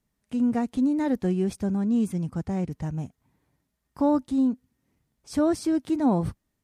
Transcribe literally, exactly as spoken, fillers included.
金が気になるという人のニーズに応えるため、公金、招集機能を